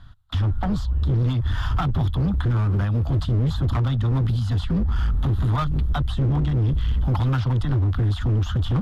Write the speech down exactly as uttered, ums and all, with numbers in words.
Je pense qu'il est important que ben, on continue ce travail de mobilisation pour pouvoir absolument gagner. Une grande majorité de la population nous soutient.